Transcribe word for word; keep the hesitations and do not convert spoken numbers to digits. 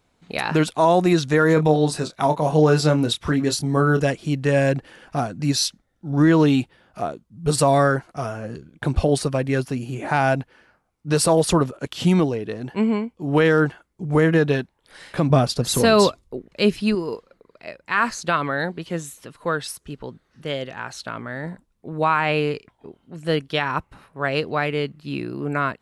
Yeah. There's all these variables, his alcoholism, this previous murder that he did, uh, these really uh, bizarre, uh, compulsive ideas that he had. This all sort of accumulated. Mm-hmm. Where where did it combust of sorts? So if you ask Dahmer, because of course people did ask Dahmer, why the gap, right? Why did you not